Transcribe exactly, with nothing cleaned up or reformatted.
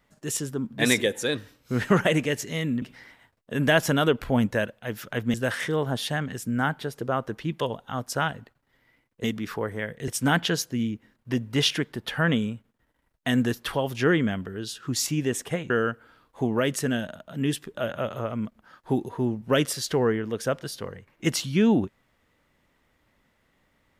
This is the this and it gets in, right? It gets in, and that's another point that I've I've made. That Chil Hashem is not just about the people outside. Made before here, it's not just the the district attorney and the twelve jury members who see this case, or who writes in a, a news, uh, um, who who writes the story or looks up the story. It's you.